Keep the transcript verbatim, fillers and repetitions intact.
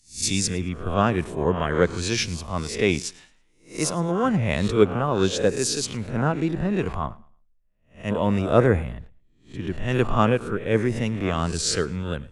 These may be provided for by requisitions upon the states, is on the one hand to acknowledge that this system cannot be depended upon, and on the other hand, to depend upon it for everything beyond a certain limit.